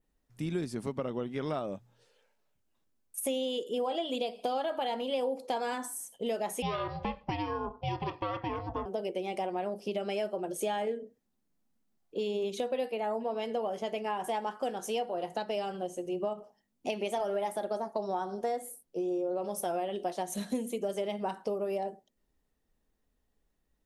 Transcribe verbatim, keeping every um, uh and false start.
estilo y se fue para cualquier lado. Sí, igual el director para mí le gusta más lo que hacía antes para tanto que tenía que armar un giro medio comercial. Y yo espero que en algún momento, cuando ya tenga, sea más conocido, porque la está pegando ese tipo, empieza a volver a hacer cosas como antes y volvamos a ver el payaso en situaciones más turbias.